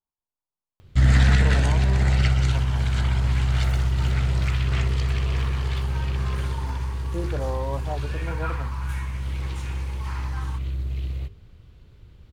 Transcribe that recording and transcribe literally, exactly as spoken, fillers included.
Sí, pero, o sea, yo tengo verde.